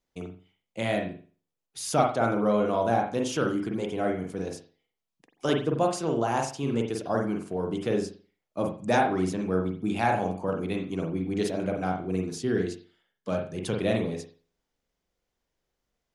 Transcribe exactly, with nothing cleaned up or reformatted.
and sucked on the road and all that, then sure, you could make an argument for this. Like, the Bucs are the last team to make this argument for because of that reason, where we, we had home court and we didn't, you know, we, we just ended up not winning the series, but they took it anyways.